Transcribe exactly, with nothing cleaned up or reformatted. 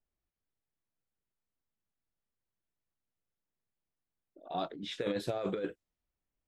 A- İşte mesela böyle